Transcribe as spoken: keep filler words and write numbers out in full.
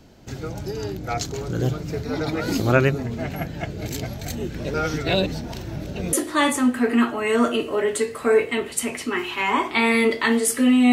I applied some coconut oil in order to coat and protect my hair, and I'm just going to